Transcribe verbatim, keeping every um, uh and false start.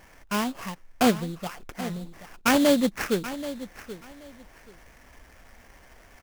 I have every right, Annie. I know the truth. I know the truth.